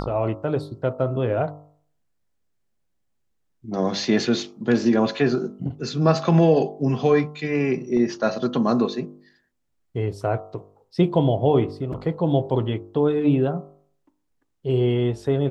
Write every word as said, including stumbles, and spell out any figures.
O sea, ahorita le estoy tratando de dar. No, sí, eso es, pues digamos que es, es más como un hobby que eh, estás retomando, ¿sí? Exacto. Sí, como hobby, sino que como proyecto de vida es en